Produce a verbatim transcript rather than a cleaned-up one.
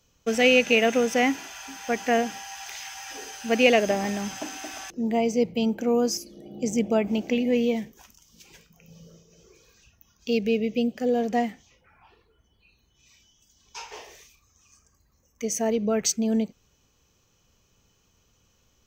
रोज़ा ये केड़ा रोज़ा है बट वधिया लगदा मैनूं। गाइस ये पिंक रोज़ इसकी बर्ड निकली हुई है, ये बेबी पिंक कलर दा है ते सारी बर्ड्स न्यू निक